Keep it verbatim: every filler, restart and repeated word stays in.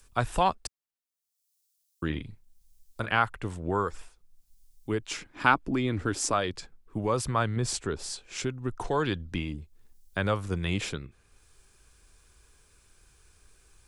I thought an act of worth, which haply in her sight, who was my mistress, should recorded be, and of the nation.